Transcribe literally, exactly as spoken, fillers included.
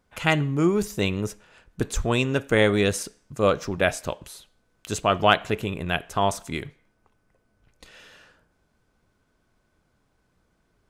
can move things between the various virtual desktops just by right-clicking in that task view.